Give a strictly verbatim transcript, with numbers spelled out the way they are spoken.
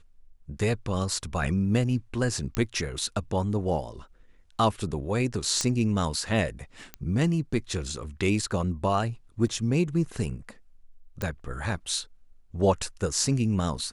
There passed by many pleasant pictures upon the wall. After the way the Singing Mouse had, many pictures of days gone by, which made me think that perhaps what the Singing Mouse